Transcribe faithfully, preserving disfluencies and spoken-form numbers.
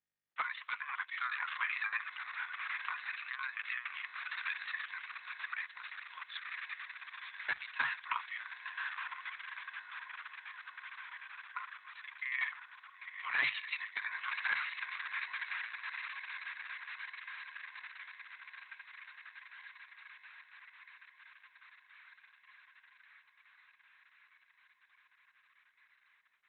Participantes me refiero a las realidades más cercanas del tiempo, capital propio. Así que por ahí tienes que tener referencia.